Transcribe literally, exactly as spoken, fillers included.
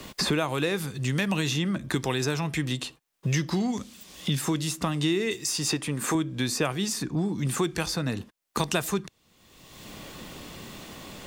Cela relève du même régime que pour les agents publics. Du coup, il faut distinguer si c'est une faute de service ou une faute personnelle. Quand la faute